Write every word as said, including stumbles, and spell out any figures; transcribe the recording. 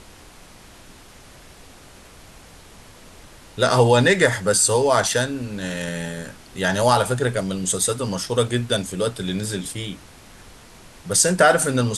لا هو نجح، بس هو عشان آه، يعني هو على فكرة كان من المسلسلات المشهورة جدا في الوقت اللي نزل فيه. بس انت عارف ان